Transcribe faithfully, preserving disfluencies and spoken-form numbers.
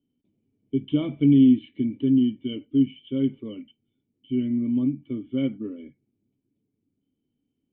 The Japanese continued their push southward during the month of February.